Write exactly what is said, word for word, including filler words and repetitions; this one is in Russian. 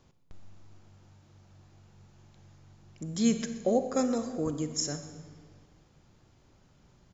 dead okko находится